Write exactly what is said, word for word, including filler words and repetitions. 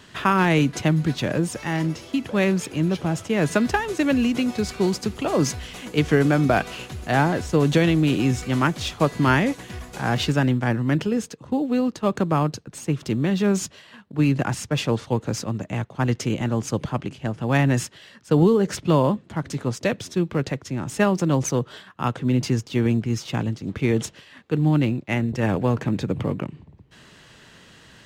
high temperatures and heat waves in the past year, sometimes even leading to schools to close, if you remember. Uh, so joining me is Nyamach Hotmai. Uh, she's an environmentalist who will talk about safety measures with a special focus on the air quality and also public health awareness. So we'll explore practical steps to protecting ourselves and also our communities during these challenging periods. Good morning and uh, welcome to the program.